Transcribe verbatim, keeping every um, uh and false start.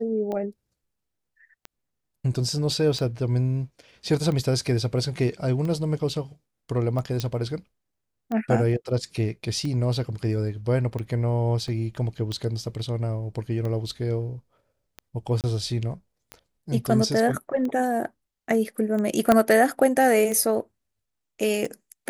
Sí, igual. Entonces, no sé, o sea, también ciertas amistades que desaparecen, que algunas no me causan problema que desaparezcan, pero Ajá. hay otras que, que sí, ¿no? O sea, como que digo de, bueno, ¿por qué no seguí como que buscando a esta persona? O ¿por qué yo no la busqué? O, o cosas así, ¿no? Y cuando te Entonces, das bueno, cuenta, ay, discúlpame, y cuando te das cuenta de eso, eh,